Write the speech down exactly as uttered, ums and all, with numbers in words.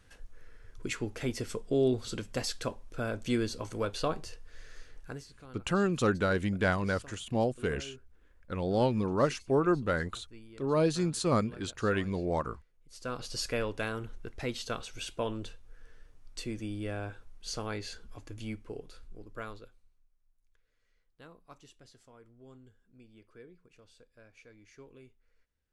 which will cater for all sort of desktop uh, viewers of the website. And this is kind of the terns are diving down after small fish, and along the rush border banks, the rising sun is treading the water. It starts to scale down, the page starts to respond to the uh, size of the viewport or the browser. Now I've just specified one media query, which I'll uh, show you shortly.